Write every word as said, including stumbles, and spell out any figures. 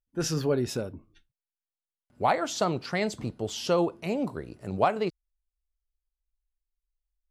This is what he said. Why are some trans people so angry, and why do they